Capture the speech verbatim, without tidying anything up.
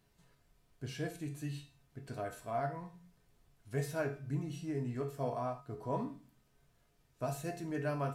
beschäftigt sich mit drei Fragen. Weshalb bin ich hier in die J V A gekommen? Was hätte mir da mein